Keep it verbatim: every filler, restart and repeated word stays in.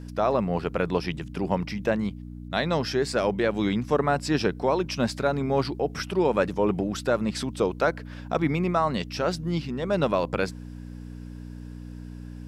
stále môže predložiť v druhom čítaní. Najnovšie sa objavujú informácie, že koaličné strany môžu obštruovať voľbu ústavných sudcov tak, aby minimálne časť z nich nemenoval prezident.